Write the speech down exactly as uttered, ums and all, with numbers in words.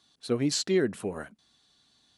so he steered for it.